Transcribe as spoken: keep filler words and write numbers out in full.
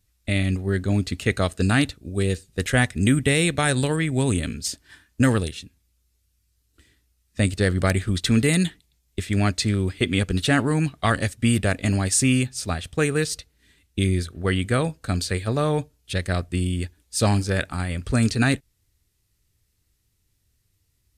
And we're going to kick off the night with the track New Day by Laurie Williams. No relation. Thank you to everybody who's tuned in. If you want to hit me up in the chat room, r f b dot n y c slash playlist is where you go. Come say hello. Check out the songs that I am playing tonight.